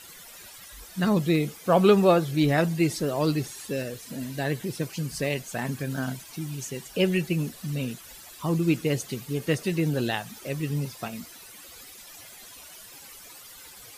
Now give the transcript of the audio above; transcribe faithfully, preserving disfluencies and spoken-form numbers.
Now the problem was we have this uh, all these uh, direct reception sets, antennas, T V sets, everything made. How do we test it? We tested in the lab. Everything is fine.